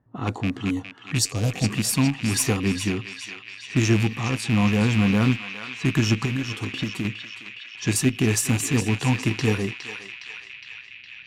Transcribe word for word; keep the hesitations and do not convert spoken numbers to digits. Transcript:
à accomplir, jusqu'à l'accomplissant, vous servez Dieu. Si je vous parle ce langage, madame, c'est que je connais votre piété. Je sais qu'elle est sincère autant qu'éclairée.